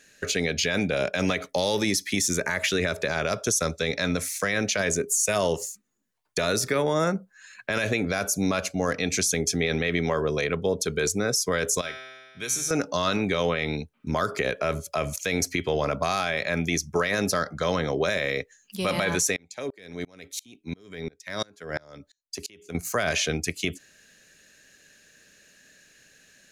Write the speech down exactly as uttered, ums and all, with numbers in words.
agenda, and like all these pieces actually have to add up to something, and the franchise itself does go on. And I think that's much more interesting to me and maybe more relatable to business, where it's like, this is an ongoing market of of things people want to buy, and these brands aren't going away. Yeah. But by the same token, we want to keep moving the talent around to keep them fresh and to keep